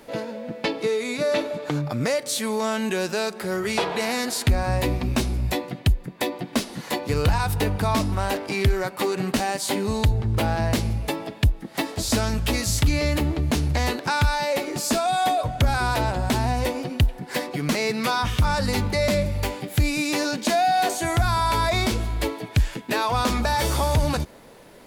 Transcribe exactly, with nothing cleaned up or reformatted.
Yeah, yeah. I met you under the Caribbean sky. Your laughter caught my ear, I couldn't pass you by. Sun-kissed skin and eyes so bright. You made my holiday feel just right. Now I'm back home.